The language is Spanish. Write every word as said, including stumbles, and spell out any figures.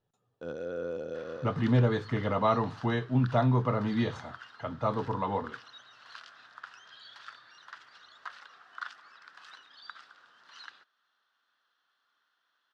Uh... La primera vez que grabaron fue Un tango para mi vieja, cantado por Laborde.